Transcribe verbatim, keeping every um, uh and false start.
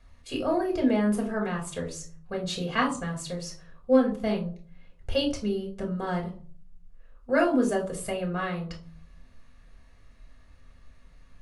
She only demands of her masters, when she has masters, one thing: paint me the mud. Rome was of the same mind.